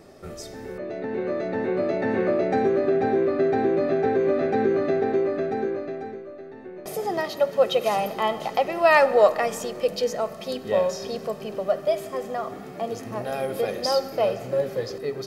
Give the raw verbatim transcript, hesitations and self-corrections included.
This is a national portrait gallery, and everywhere I walk I see pictures of people, yes. people, people, but this has not any type, no face. no face. No face. It was